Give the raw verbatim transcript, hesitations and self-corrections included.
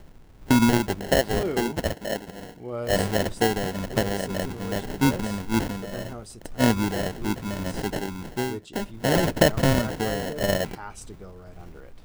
Clue was understood how it sits under that, which if you go down, it has to go right under it.